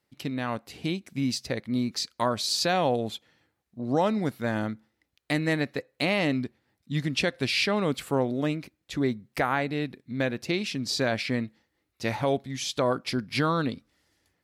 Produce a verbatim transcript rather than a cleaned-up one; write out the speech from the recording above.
We can now take these techniques ourselves, run with them, and then at the end, you can check the show notes for a link to a guided meditation session to help you start your journey.